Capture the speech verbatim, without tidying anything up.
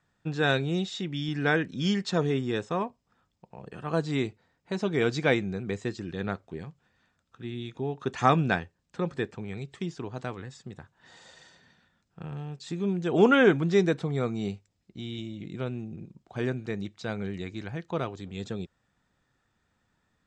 위원장이 십이 일 날 이 일차 회의에서 여러 가지 해석의 여지가 있는 메시지를 내놨고요. 그리고 그 다음 날 트럼프 대통령이 트윗으로 화답을 했습니다. 어, 지금 이제 오늘 문재인 대통령이 이 이런 관련된 입장을 얘기를 할 거라고 지금 예정이.